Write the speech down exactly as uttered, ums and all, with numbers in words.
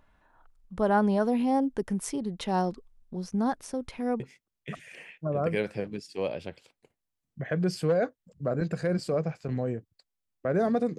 But on the other hand, the conceited child was not so terrible. انا انت بعد كده بتحب السواقة شكلك. بحب السواقه. بعدين تخيل السواقه تحت الميه. بعدين عامه